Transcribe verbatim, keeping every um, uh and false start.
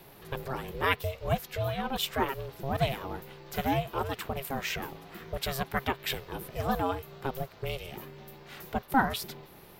I'm Brian Mackey with Juliana Stratton for The Hour, today on The twenty-first Show, which is a production of Illinois Public Media. But first,